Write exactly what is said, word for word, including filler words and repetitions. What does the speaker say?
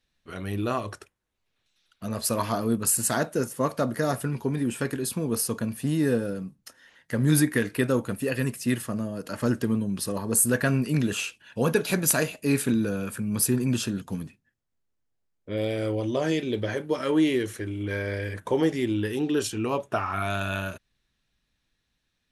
ببقى مايل لها اكتر. انا بصراحه قوي، بس ساعات اتفرجت قبل كده على فيلم كوميدي مش فاكر اسمه، بس هو كان فيه آه، كان ميوزيكال كده وكان فيه اغاني كتير، فانا اتقفلت منهم بصراحه. بس ده كان انجلش. هو انت بتحب صحيح ايه في ال- في الممثلين الانجليش الكوميدي؟ أه والله اللي بحبه قوي في الكوميدي الانجليش اللي هو بتاع